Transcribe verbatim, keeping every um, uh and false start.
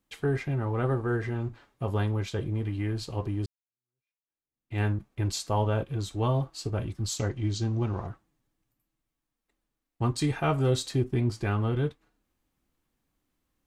version or whatever version of language that you need to use. I'll be using and install that as well so that you can start using WinRAR. Once you have those two things downloaded,